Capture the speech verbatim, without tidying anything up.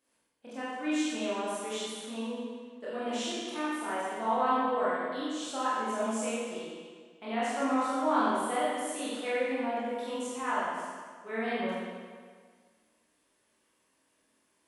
It hath reached me, O auspicious King, that when the ship capsized with all on board, each sought his own safety; and as for Marzawan, the set of the sea carried him unto the King's palace, wherein was